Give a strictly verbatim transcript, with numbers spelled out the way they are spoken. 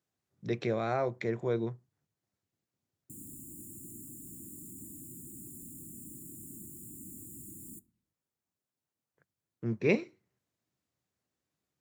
¿De qué va o qué el juego? ¿Un qué?